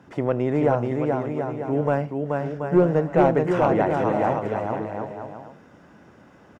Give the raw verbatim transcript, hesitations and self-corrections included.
พิมพ์วันนี้หรือยังนี้หรือยังรู้ไหมรู้ไหมเรื่องนั้นกลายเป็นข่าวใหญ่ไปแล้ว